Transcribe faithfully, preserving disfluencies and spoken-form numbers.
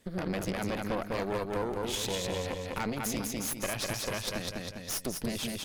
medzi Amerikou a Európou, že Amixy strašne, strašne stupne